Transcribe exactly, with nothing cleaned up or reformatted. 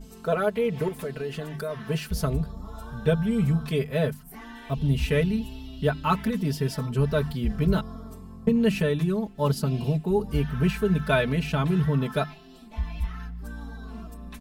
karate do federation का विश्व संघ डब्ल्यू यू के एफ अपनी शैली या आकृति से समझौता किए बिना भिन्न शैलियों और संघों को एक विश्व निकाय में शामिल होने का